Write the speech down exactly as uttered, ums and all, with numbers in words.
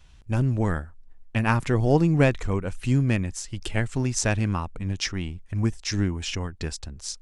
None were, and after holding Redcoat a few minutes he carefully set him up in a tree and withdrew a short distance.